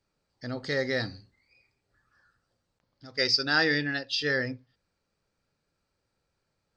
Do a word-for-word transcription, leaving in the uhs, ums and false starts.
and OK again. Okay, so now your internet's sharing.